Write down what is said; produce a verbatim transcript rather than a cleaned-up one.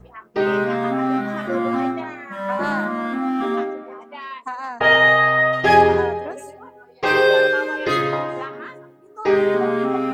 diambil yang namanya dulu aja. Heeh. Sudah ada. Heeh. Terus